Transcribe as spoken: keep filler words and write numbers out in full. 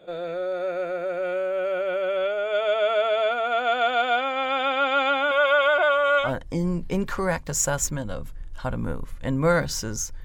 Uh, in, incorrect assessment of how to move. And M R S is